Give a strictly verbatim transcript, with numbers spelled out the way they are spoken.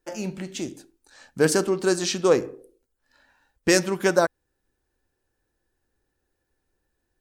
implicit. Versetul treizeci și doi. Pentru că dacă